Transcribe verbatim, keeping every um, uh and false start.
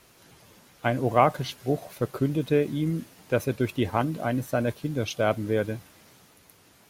Ein Orakelspruch verkündete ihm, dass er durch die Hand eines seiner Kinder sterben werde.